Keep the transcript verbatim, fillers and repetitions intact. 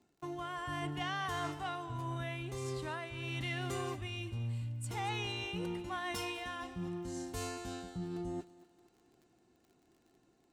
What I've always tried to be, take my